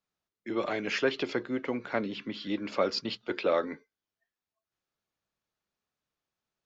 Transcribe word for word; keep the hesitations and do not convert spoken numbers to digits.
Über eine schlechte Vergütung kann ich mich jedenfalls nicht beklagen.